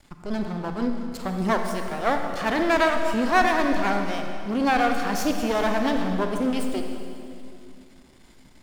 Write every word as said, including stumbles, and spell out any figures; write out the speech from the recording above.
바꾸는 방법은 전혀 없을까요? 다른 나라로 귀화를 한 다음에 우리나라로 다시 귀화를 하면 방법이 생길 수도 있고